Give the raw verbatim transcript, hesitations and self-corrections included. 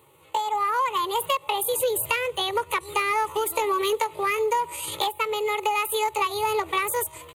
Pero ahora, en este preciso instante, hemos captado justo el momento cuando esta menor de edad ha sido traída en los brazos